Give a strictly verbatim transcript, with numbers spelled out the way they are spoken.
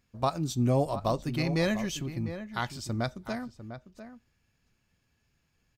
buttons know buttons about the game know manager, so we can manager, access a method there. Access a method there.